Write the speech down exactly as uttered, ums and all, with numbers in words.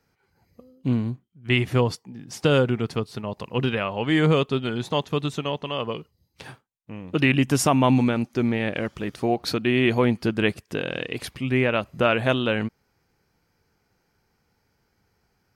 Mm. Vi får stöd under tjugo arton. Och det där har vi ju hört och nu är snart tjugo arton över. Mm. Och det är lite samma momentum med AirPlay två också. Det har inte direkt eh, exploderat där heller.